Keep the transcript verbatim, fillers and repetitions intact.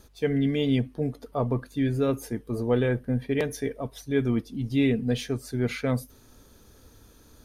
Тем не менее, пункт об активизации позволяет Конференции обследовать идеи насчет совершенствования